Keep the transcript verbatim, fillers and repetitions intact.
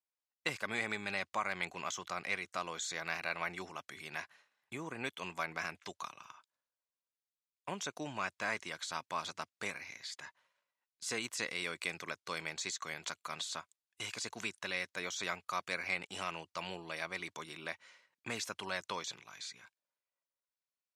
Ehkä myöhemmin menee paremmin, kun asutaan eri taloissa ja nähdään vain juhlapyhinä. Juuri nyt on vain vähän tukalaa. On se kumma, että äiti jaksaa paasata perheestä. Se itse ei oikein tule toimeen siskojensa kanssa. Ehkä se kuvittelee, että jos se jankkaa perheen ihanuutta mulle ja velipojille, meistä tulee toisenlaisia.